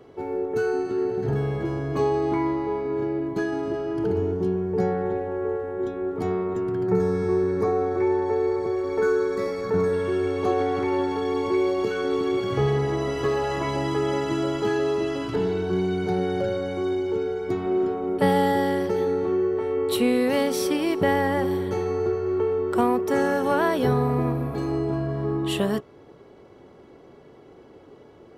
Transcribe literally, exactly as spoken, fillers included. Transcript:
Je